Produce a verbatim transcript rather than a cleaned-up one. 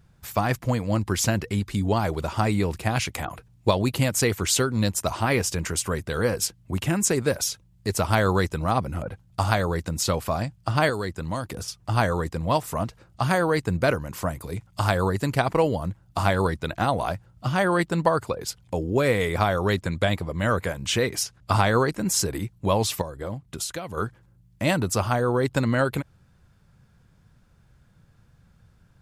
five point one percent A P Y with a high-yield cash account. While we can't say for certain it's the highest interest rate there is, we can say this. It's a higher rate than Robinhood, a higher rate than SoFi, a higher rate than Marcus, a higher rate than Wealthfront, a higher rate than Betterment, frankly, a higher rate than Capital One, a higher rate than Ally, a higher rate than Barclays, a way higher rate than Bank of America and Chase, a higher rate than Citi, Wells Fargo, Discover, and it's a higher rate than American...